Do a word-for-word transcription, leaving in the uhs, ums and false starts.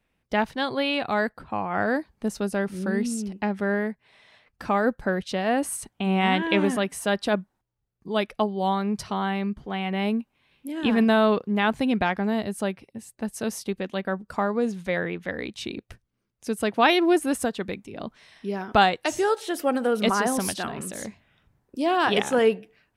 Definitely our car. This was our mm. first ever car purchase, and yeah. it was like such a like a long time planning. Yeah. Even though now thinking back on it, it's like it's, that's so stupid. Like our car was very, very cheap. So it's like, why was this such a big deal? Yeah. But I feel it's just one of those it's milestones. It's just so much nicer. Yeah, yeah. It's like